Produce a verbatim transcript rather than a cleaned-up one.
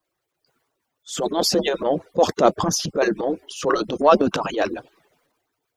Son enseignement porta principalement sur le droit notarial.